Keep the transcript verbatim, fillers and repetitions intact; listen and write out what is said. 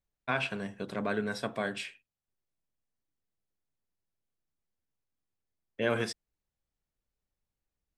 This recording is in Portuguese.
Acha, né? Eu trabalho nessa parte. É, eu